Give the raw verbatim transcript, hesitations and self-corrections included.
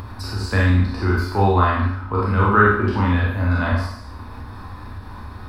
sustained to its full length with no break between it and the next